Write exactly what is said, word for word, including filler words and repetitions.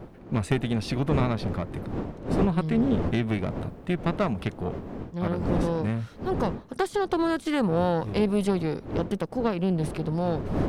まあ、性的な仕事の話に変わっていく、その果てに エーブイ があったっていうパターンも結構あるんですよね。なるほど。なんか私の友達でも エーブイ 女優やってた子がいるんですけども、